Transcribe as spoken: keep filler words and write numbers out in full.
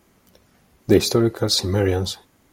The historical Cimmerians